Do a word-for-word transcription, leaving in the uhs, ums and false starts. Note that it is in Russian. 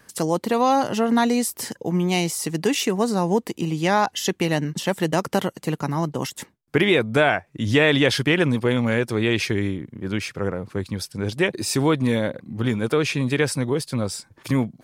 Лотарева, журналист. У меня есть ведущий, его зовут Илья Шепелин, шеф-редактор телеканала «Дождь». Привет, да, я Илья Шепелин, и помимо этого я еще и ведущий программы «Фейк Ньюс на дожде». Сегодня, блин, это очень интересный гость у нас. К нему